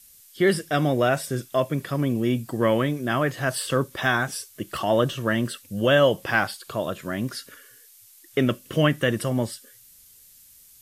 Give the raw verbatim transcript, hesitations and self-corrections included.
Here's M L S, this up-and-coming league growing. Now it has surpassed the college ranks, well past college ranks, in the point that it's almost